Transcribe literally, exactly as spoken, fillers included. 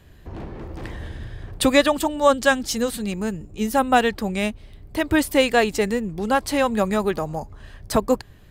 조계종 총무원장 진우수님은 인사말을 통해 템플스테이가 이제는 문화체험 영역을 넘어 적극